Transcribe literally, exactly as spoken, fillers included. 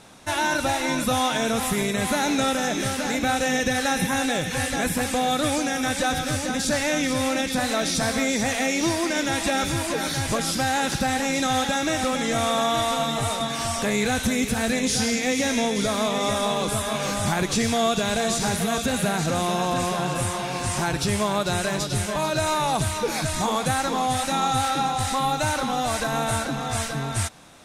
به این ظاهر و سینه زن داره میبره دل از همه مثل بارون نجف میشه ایوون طلا شبیه ایوون نجف خوشبخت ترین آدم دنیا غیرتی ترین شیعه مولاست هر کی مادرش حضرت زهرا هر کی مادرش بالا مادر مادر مادر مادر